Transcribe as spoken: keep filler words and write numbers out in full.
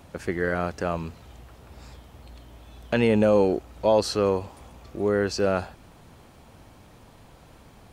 to figure out. Um, I need to know also where's uh